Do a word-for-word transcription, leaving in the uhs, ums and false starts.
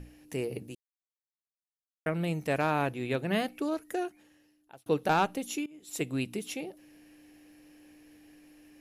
di realmente Radio Yoga Network. Ascoltateci, seguiteci.